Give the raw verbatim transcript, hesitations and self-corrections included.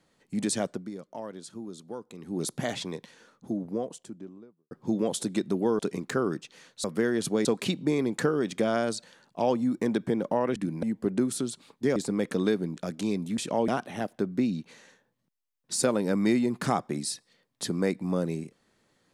You just have to be an artist who is working, who is passionate, who wants to deliver, who wants to get the word to encourage. So various ways. So keep being encouraged, guys. All you independent artists, do you producers, they're to make a living. Again, you should all not have to be selling a million copies to make money